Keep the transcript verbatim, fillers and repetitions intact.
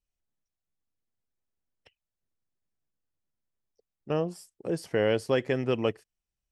No, it's, it's fair. It's like in the like